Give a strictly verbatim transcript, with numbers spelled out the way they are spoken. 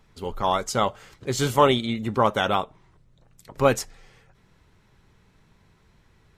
as we'll call it. So it's just funny you, you brought that up. But